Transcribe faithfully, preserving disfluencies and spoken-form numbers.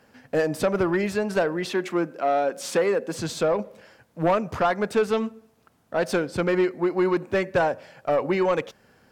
And some of the reasons that research would uh, say that this is so, one, pragmatism, right? So, so maybe we, we would think that uh, we want to